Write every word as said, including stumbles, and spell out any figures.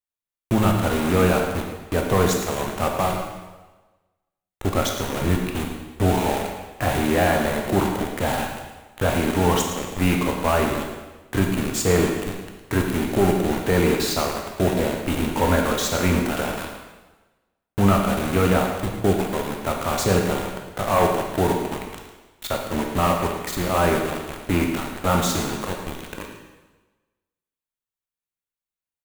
Punakarin Jojatti ja Toistalon Tapani. Kukas tuolla nytkin puhoo, ähi ääneen kurkkukään, lähi ruostot viikon vaihon, rykin selki, rykin kulkuun teljessallat puheen pihin komeroissa rintarata. Punakarin Jojatti puklovi takaa selkäluutta auto purkuun, sattunut naapuriksi aivan, viita, ramsinin